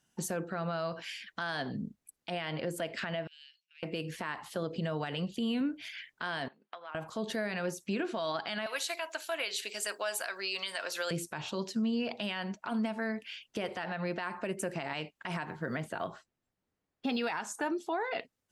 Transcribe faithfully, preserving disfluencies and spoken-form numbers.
episode promo. Um, and it was like kind of a big fat Filipino wedding theme, um, a lot of culture, and it was beautiful. And I wish I got the footage because it was a reunion that was really special to me, and I'll never get that memory back, but it's okay. I, I have it for myself. Can you ask them for it?